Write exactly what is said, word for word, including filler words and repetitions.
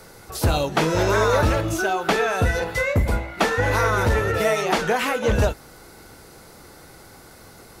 So good, look so good. Uh, yeah, girl, how you look?